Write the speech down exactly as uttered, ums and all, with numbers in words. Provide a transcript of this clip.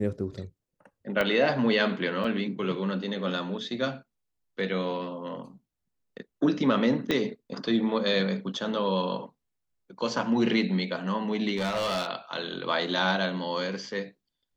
¿Y a vos te gustan? En realidad es muy amplio, ¿no? El vínculo que uno tiene con la música, pero últimamente estoy mu- eh, escuchando cosas muy rítmicas, ¿no? Muy ligado a- al bailar, al moverse.